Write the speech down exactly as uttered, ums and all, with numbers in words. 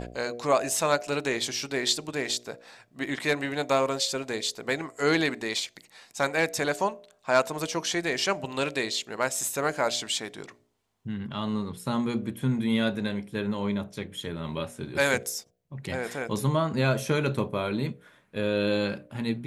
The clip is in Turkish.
e, kural, insan hakları değişti, şu değişti, bu değişti. Bir, ülkelerin birbirine davranışları değişti. Benim öyle bir değişiklik. Sen evet telefon hayatımızda çok şey değişiyor ama bunları değişmiyor. Ben sisteme karşı bir şey diyorum. Hı, anladım. Sen böyle bütün dünya dinamiklerini oynatacak bir şeyden bahsediyorsun. Evet. Okey. Evet, O evet. zaman ya şöyle toparlayayım. Ee, hani